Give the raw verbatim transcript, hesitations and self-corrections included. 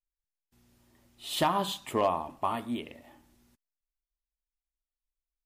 Shastra 八页